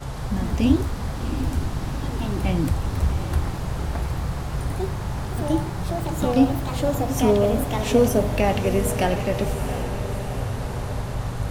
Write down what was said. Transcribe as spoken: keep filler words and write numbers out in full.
Nothing. And okay. Okay. Shows of categories. Shows of categories calculative.